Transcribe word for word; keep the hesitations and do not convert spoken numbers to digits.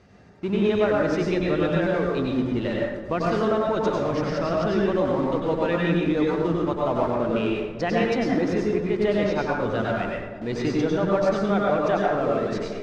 তিনি এবার মেসিকে দলে ফেরানোর ইঙ্গিত দিলেন। বার্সেলোনা কোচ অবশ্য সরাসরি কোনো মন্তব্য করেননি প্রিয় বন্ধুর প্রত্যাবর্তন নিয়ে, জানিয়েছেন মেসি ফিরতে চাইলে স্বাগত জানাবেন। মেসির জন্য বার্সেলোনার দরজা খোলা রয়েছে।